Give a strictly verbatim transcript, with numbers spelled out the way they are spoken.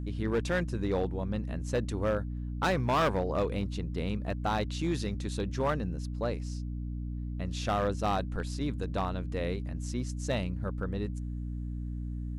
He returned to the old woman and said to her, "I marvel, O ancient dame, at thy choosing to sojourn in this place." And Shahrazad perceived the dawn of day and ceased saying her permitted